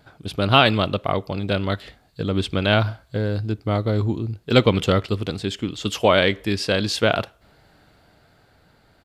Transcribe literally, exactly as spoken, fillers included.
hvis man har indvandrerbaggrund i Danmark, eller hvis man er øh, lidt mørkere i huden, eller går med tørklæde for den sags skyld, så tror jeg ikke, det er særlig svært